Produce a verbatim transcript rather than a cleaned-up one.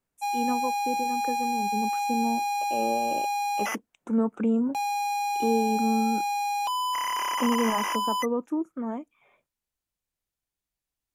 e não vou poder ir a um casamento. Ainda por cima é, é tipo do meu primo e imagina, acho que ele já pagou tudo, não é?